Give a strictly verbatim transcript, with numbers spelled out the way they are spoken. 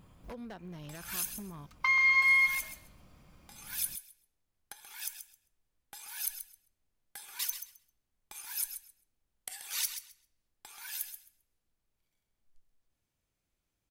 อมแบบไหนล่ะคะคุณหมอ